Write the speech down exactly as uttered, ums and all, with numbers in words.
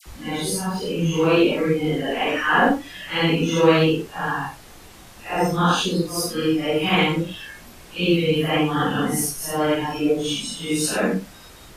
And I just have to enjoy every minute that I have and enjoy uh, as much as possibly they can, even if they might not necessarily have the ability to do so.